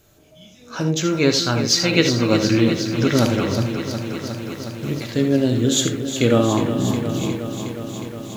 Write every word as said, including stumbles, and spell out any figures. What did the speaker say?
한 줄기에서 한 세 개 정도가 늘리, 늘어나더라고요. 이렇게 되면은 여섯 개랑